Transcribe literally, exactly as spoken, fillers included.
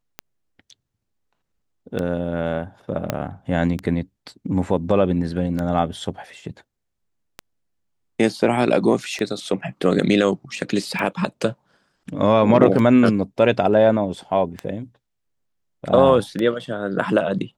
آه ف يعني كانت مفضلة بالنسبة لي إن أنا ألعب الصبح في الشتاء. هي الصراحة الأجواء في الشتاء الصبح بتبقى جميلة، وشكل السحاب حتى. اه مرة و... كمان نطرت عليا أنا وأصحابي، فاهم. اه اه بس دي يا باشا الأحلى دي.